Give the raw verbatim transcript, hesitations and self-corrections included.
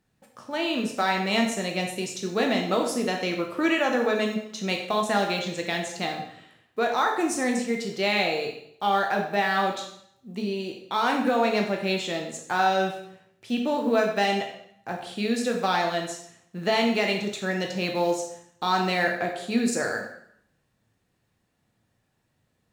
claims by Manson against these two women, mostly that they recruited other women to make false allegations against him. But our concerns here today are about the ongoing implications of people who have been accused of violence then getting to turn the tables on their accuser.